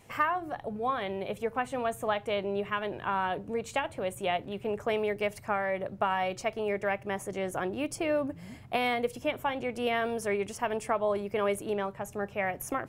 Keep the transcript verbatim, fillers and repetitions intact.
Have won. If your question was selected and you haven't uh, reached out to us yet, you can claim your gift card by checking your direct messages on YouTube. Mm-hmm. And if you can't find your D Ms or you're just having trouble, you can always email customer care at smart